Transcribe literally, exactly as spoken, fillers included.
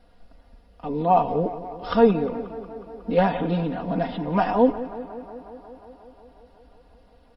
الله خير لأهلنا ونحن معهم